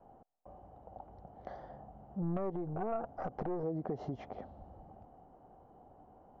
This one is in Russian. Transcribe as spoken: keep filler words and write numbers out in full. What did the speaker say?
Мэри Гу отрезали косички.